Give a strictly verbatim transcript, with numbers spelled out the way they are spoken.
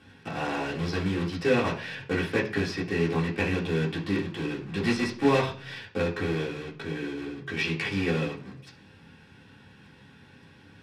à nos amis auditeurs le fait que c'était dans les périodes de, de, de, de désespoir euh, que, que, que j'écris euh,